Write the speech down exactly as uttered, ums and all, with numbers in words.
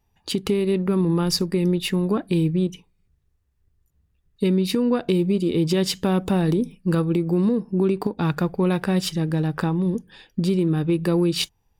kiteereddwa mu maaso g'emicungwa ebiri. Emicungwa ebiri egya kipaapaali nga buli gumu guliko akakoola ka kiragala kamu giri mabega w'ekituli.